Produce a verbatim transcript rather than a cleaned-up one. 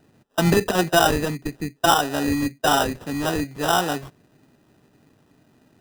També caldrà identificar, delimitar i senyalitzar les